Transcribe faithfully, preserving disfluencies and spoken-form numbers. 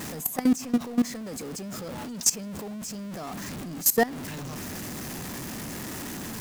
呃三千公升的酒精和一千公斤的乙酸。